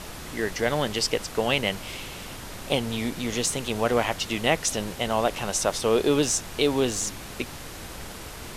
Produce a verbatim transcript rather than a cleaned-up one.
your adrenaline just gets going, and and you you're just thinking, what do I have to do next, and and all that kind of stuff. So it was it was